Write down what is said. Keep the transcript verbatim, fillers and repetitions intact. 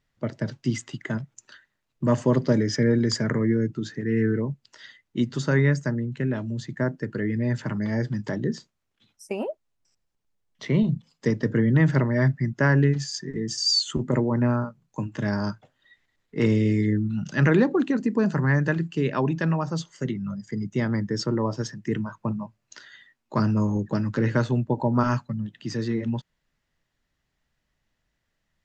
parte artística, va a fortalecer el desarrollo de tu cerebro. ¿Y tú sabías también que la música te previene de enfermedades mentales? ¿Sí? Sí, te, te previene de enfermedades mentales, es súper buena contra, eh, en realidad cualquier tipo de enfermedad mental que ahorita no vas a sufrir, ¿no? Definitivamente, eso lo vas a sentir más cuando, cuando, cuando crezcas un poco más, cuando quizás lleguemos